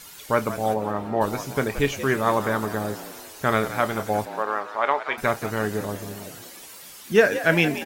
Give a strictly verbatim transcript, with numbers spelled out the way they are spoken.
spread the ball around more. This has been a history of Alabama guys kind of having the ball spread around. So I don't think that's a very good argument. Yeah, I mean,